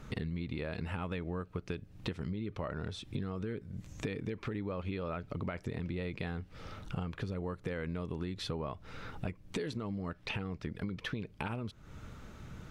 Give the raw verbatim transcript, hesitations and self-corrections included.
in media and how they work with the different media partners, you know, they're they, they're pretty well heeled. I'll go back to the N B A again um, because I work there and know the league so well. Like, there's no more talented. I mean, between Adams